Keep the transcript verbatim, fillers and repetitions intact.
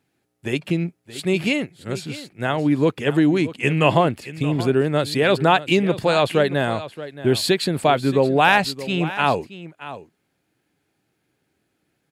they can they sneak can in. Sneak is, in. Now we look every now we week look in the hunt. In teams the that are in the Seattle's not in the playoffs right now. They're six and five. They're the last team out.